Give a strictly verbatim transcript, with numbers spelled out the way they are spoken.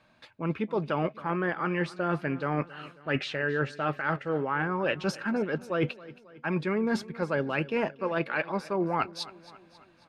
When people don't comment on your stuff and don't like share your stuff after a while, it just kind of, it's like, I'm doing this because I like it, but like I also want